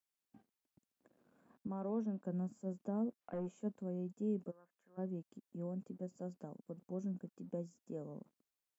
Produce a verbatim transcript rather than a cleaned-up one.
Мороженка нас создал, а еще твоя идея была в человеке, и он тебя создал. Вот Боженька тебя сделала.